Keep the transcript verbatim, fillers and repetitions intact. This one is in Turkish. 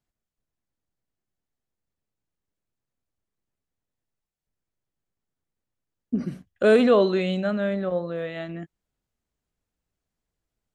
Öyle oluyor, inan öyle oluyor yani.